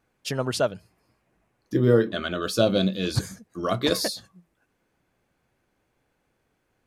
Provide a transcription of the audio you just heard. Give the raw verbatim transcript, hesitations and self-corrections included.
What's your number seven? Did we already? And my number seven is Ruckus.